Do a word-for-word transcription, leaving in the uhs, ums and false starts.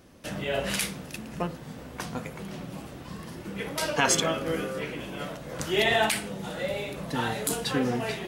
Yeah. Fun. Okay. Pastor. Yeah. Two, two.